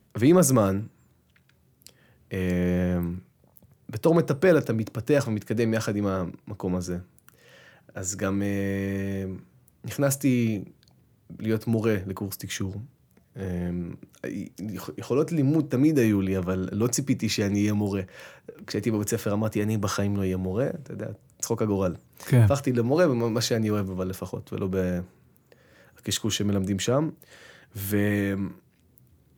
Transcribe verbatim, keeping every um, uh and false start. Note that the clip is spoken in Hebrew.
ועם הזמן, בתור מטפל אתה מתפתח ומתקדם יחד עם המקום הזה. אז גם נכנסתי להיות מורה לקורס תקשור. יכולות לימוד תמיד היו לי, אבל לא ציפיתי שאני אהיה מורה. כשהייתי בבית ספר אמרתי, אני בחיים לא אהיה מורה, אתה יודע, צחוק הגורל. הפכתי למורה במה שאני אוהב, אבל לפחות, ולא בקשקוש שמלמדים שם. ו...